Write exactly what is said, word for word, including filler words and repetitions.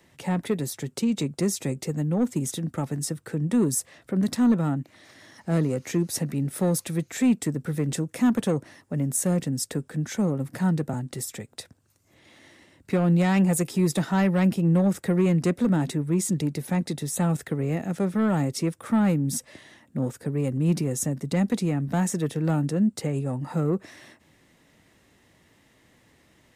captured a strategic district in the northeastern province of Kunduz from the Taliban. Earlier, troops had been forced to retreat to the provincial capital when insurgents took control of Kandabad district. Pyongyang has accused a high-ranking North Korean diplomat who recently defected to South Korea of a variety of crimes. North Korean media said the deputy ambassador to London, Tae Yong-ho,